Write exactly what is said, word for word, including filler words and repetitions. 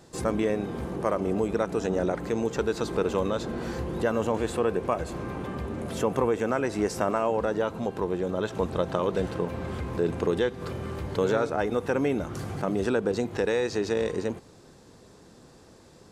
También para mí muy grato señalar que muchas de esas personas ya no son gestores de paz, son profesionales y están ahora ya como profesionales contratados dentro del proyecto. Entonces ahí no termina, también se les ve ese interés, ese, ese